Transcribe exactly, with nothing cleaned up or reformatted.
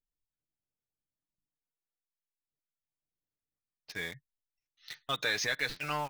Sí. No, te decía que eso no,